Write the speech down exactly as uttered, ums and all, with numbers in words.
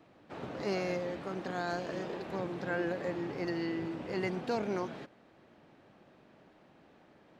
eh, contra, eh, contra el, el, el, el entorno.